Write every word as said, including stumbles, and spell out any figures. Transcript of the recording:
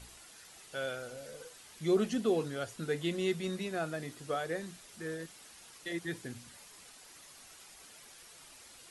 Ee, yorucu da olmuyor aslında. Gemiye bindiğin andan itibaren e, şeydesin.